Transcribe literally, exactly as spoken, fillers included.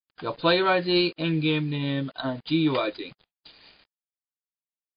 your player I D, in-game name, and G U I D.